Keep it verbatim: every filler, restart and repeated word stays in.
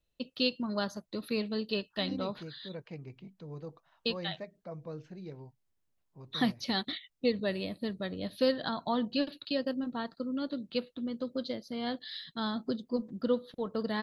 एक केक मंगवा सकते हो, फेयरवेल केक नहीं काइंड नहीं, ऑफ। केक तो रखेंगे, केक तो वो तो, वो केक टाइप। इनफैक्ट कंपलसरी है वो वो तो है। अच्छा, फिर बढ़िया है, फिर बढ़िया है। फिर अ, और गिफ्ट की अगर मैं बात करूँ ना, तो गिफ्ट में तो कुछ ऐसा यार, अ, कुछ ग्रुप ग्रुप